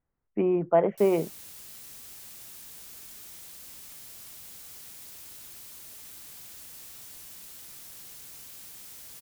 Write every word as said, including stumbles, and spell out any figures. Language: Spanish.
Sí, parece,